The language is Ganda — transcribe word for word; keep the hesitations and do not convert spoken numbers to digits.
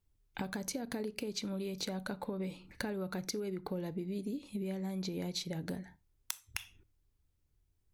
Akati akaliko ekimuli ekya kakobe kali wakati w'ebikoola bibiri ebya langi eya kiragala.